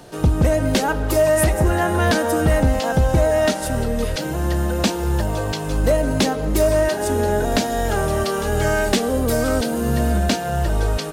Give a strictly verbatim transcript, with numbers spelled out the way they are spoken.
Let me update. C'est cool la main to let me update you. Let me update you.